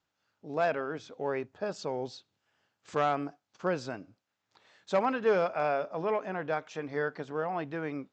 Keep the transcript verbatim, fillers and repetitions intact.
letters or epistles from prison. So I want to do a, a little introduction here because we're only doing